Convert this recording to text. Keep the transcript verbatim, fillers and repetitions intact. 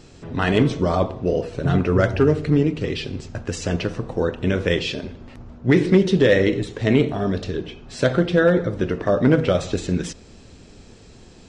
My name is Rob Wolf, and I'm Director of Communications at the Center for Court Innovation. With me today is Penny Armitage, Secretary of the Department of Justice in the